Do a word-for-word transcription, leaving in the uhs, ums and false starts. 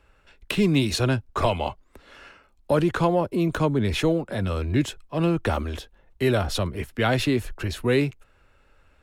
Kineserne kommer. Og de kommer i en kombination af noget nyt og noget gammelt. Eller som F B I-chef Chris Wray